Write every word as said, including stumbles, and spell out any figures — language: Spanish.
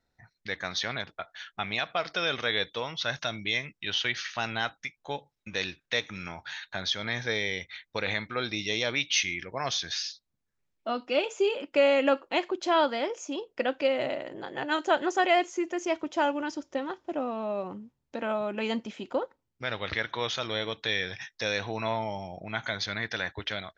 de canciones. A, a mí, aparte del reggaetón, ¿sabes? También yo soy fanático del techno. Canciones de, por ejemplo, el D J Avicii, ¿lo conoces? Ok, sí, que lo he escuchado de él, sí. Creo que no, no, no, sa- no sabría decirte si he escuchado alguno de sus temas, pero, pero lo identifico. Bueno, cualquier cosa, luego te, te dejo uno, unas canciones y te las escucho. Bueno,